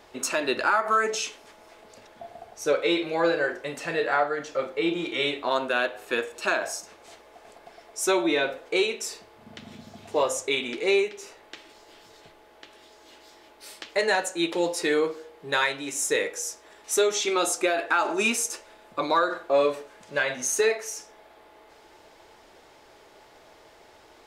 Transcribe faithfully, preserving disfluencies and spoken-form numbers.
intended average. So eight more than our intended average of eighty-eight on that fifth test. So we have eight plus eighty-eight, and that's equal to ninety-six. So she must get at least a mark of ninety-six.